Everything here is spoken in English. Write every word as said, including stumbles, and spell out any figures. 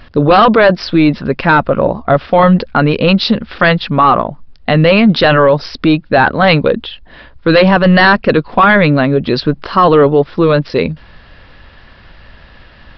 The well-bred Swedes of the capital are formed on the ancient French model, and they in general speak that language, for they have a knack at acquiring languages with tolerable fluency.